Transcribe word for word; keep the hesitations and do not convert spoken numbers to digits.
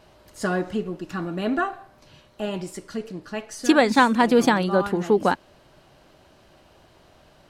So people become a member, and it's a click and collect service. 基本上它就像一个图书馆。